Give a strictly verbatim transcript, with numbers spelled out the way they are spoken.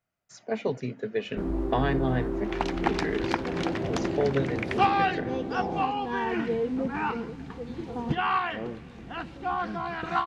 Specialty Division Fine Line Features was folded into a picture.